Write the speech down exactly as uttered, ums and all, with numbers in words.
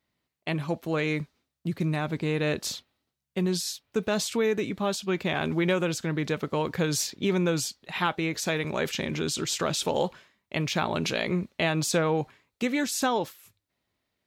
and hopefully you can navigate it in as the best way that you possibly can. We know that it's going to be difficult because even those happy, exciting life changes are stressful and challenging. And so give yourself